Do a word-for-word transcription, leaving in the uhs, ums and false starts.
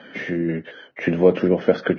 Tu, tu te vois toujours faire ce que